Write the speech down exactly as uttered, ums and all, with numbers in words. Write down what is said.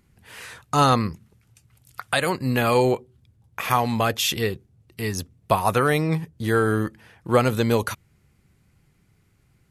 Um, I don't know how much it is bothering your run-of-the-mill